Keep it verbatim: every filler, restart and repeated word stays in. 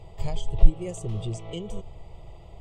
cache the P V S images into